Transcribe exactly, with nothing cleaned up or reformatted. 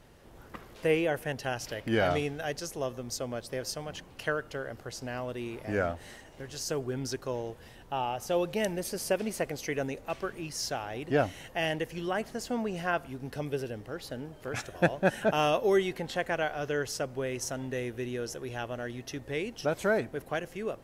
They are fantastic. Yeah. I mean, I just love them so much. They have so much character and personality, and yeah. they're just so whimsical. Uh, so again, this is seventy-second Street on the Upper East Side. Yeah. And if you liked this one, we have, you can come visit in person, first of all, uh, or you can check out our other Subway Sunday videos that we have on our YouTube page. That's right. We have quite a few up